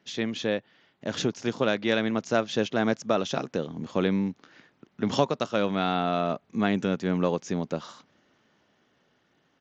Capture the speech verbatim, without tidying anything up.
אנשים שאיכשהו הצליחו להגיע למין מצב שיש להם אצבע על השלטר. הם יכולים למחוק אותך היום מה, מהאינטרנט אם הם לא רוצים אותך.